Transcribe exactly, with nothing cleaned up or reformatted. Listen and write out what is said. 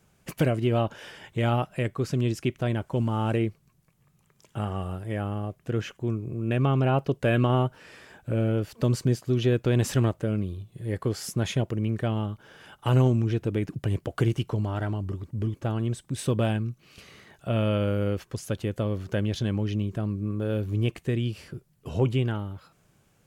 pravdivá. Já, jako se mě vždycky ptají na komáry a já trošku nemám rád to téma v tom smyslu, že to je nesrovnatelný. Jako s našimi podmínkami. Ano, můžete být úplně pokrytý komárama brutálním způsobem. V podstatě je to téměř nemožný. Tam v některých hodinách